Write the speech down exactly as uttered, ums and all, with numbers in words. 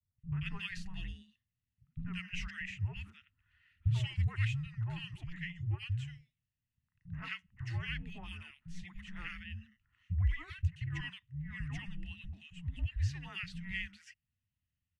a nice little demonstration of that. So the question then becomes, okay, you want to have try pull one out, see what you have in them, but you have to keep trying to, you know, jump the ball in close. Because what we see in the last two games is